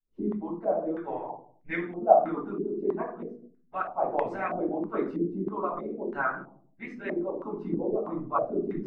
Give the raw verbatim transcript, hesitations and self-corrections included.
Khi muốn càng nếu có, nếu muốn làm điều tương tự trên Netflix, bạn phải bỏ ra mười bốn phẩy chín chín đô la Mỹ một tháng. Disney Cộng không chỉ có hoạt hình và chương trình